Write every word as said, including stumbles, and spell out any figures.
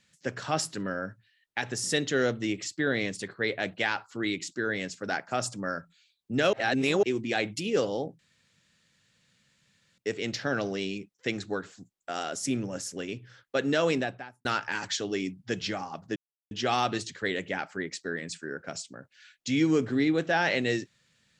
the customer at the center of the experience to create a gap-free experience for that customer. No, and it would be ideal if internally things work uh, seamlessly, but knowing that that's not actually the job. The job is to create a gap-free experience for your customer. Do you agree with that? And is